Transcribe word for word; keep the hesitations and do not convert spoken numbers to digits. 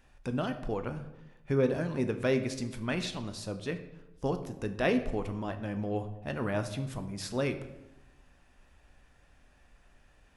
The night porter, who had only the vaguest information on the subject, thought that the day porter might know more and aroused him from his sleep.